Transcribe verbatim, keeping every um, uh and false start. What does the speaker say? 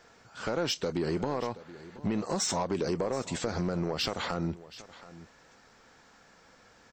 خرجت بعبارة من أصعب العبارات فهما وشرحا